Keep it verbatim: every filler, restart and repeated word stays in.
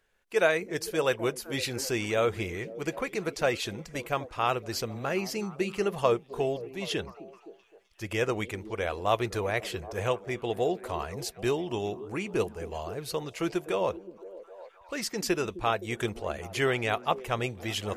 G'day, it's Phil Edwards, Vision C E O here, with a quick invitation to become part of this amazing beacon of hope called Vision. Together we can put our love into action to help people of all kinds build or rebuild their lives on the truth of God. Please consider the part you can play during our upcoming Visionathon.